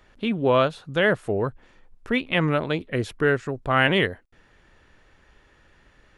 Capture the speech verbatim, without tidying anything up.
He was, therefore, preeminently a spiritual pioneer.